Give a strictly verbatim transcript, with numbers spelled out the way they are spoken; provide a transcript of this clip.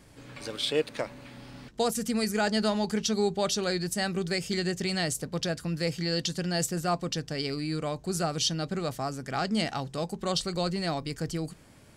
završetka. Podsjetimo, izgradnja doma u Krčagovu počela je u decembru dve hiljade trinaeste. Početkom dve hiljade četrnaeste. započeta je i u roku završena prva faza gradnje, a u toku prošle godine objekat je u